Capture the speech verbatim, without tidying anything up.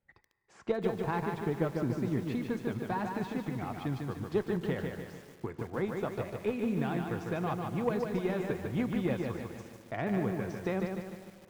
Schedule package pickups and see your cheapest and fastest shipping options from different carriers, with the rates up to eighty-nine percent off U S P S and U P S rates. And with the stamps,